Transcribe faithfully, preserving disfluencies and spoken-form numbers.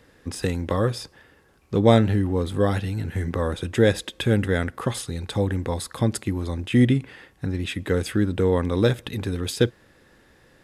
And seeing Boris, the one who was writing and whom Boris addressed turned round crossly and told him Bolkonsky was on duty and that he should go through the door on the left into the reception.